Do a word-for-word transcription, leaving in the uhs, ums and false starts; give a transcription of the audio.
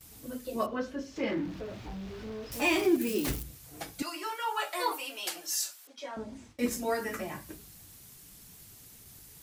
What was the sin? Envy. Do you know what envy means? Jealous. It's more than that.